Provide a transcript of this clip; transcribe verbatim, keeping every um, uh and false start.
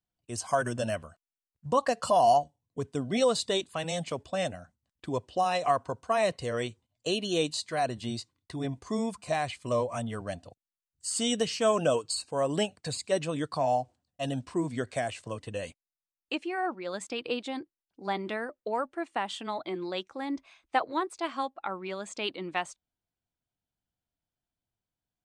is harder than ever. Book a call with the Real Estate Financial Planner to apply our proprietary eighty-eight strategies to improve cash flow on your rental. See the show notes for a link to schedule your call and improve your cash flow today. If you're a real estate agent, lender, or professional in Lakeland that wants to help our real estate investors